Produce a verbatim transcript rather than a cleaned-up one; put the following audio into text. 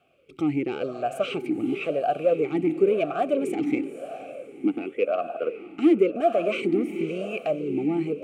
القاهرة الصحفي والمحلل الرياضي عادل كريم. عادل مساء الخير. مساء الخير. أهلا بحضرتك. عادل، ماذا يحدث للمواهب